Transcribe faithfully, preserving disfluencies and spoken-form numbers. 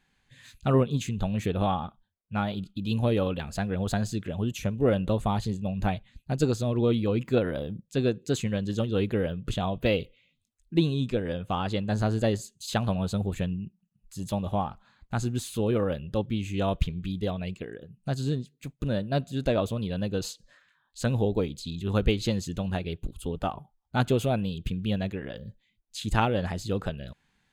那如果一群同学的话，那一定会有两三个人或三四个人，或是全部人都发现实动态。那这个时候，如果有一个人，这个这群人之中有一个人不想要被另一个人发现，但是他是在相同的生活圈之中的话，那是不是所有人都必须要屏蔽掉那一个人？那就是就不能，那就是代表说你的那个生活轨迹就会被现实动态给捕捉到。那就算你屏蔽了那个人，其他人还是有可能